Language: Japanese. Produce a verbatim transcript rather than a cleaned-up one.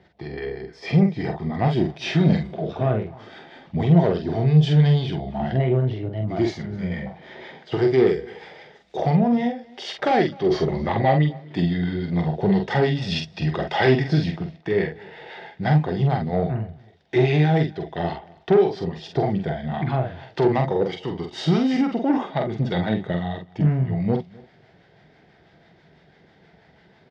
でせんきゅうひゃくななじゅうきゅうねん公開、はい、もう今からよんじゅうねん以上前、ね、よんじゅうよねんまえですよね、うん、それでこのね機械とその生身っていうのがこの対峙っていうか対立軸ってなんか今の エーアイ とかとその人みたいな、はい、となんか私ちょっと通じるところがあるんじゃないかなっていうふうに思って、うん